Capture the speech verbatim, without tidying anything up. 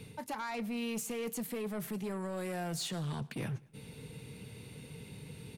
Talk to Ivy, say it's a favor for the Arroyos, she'll help you.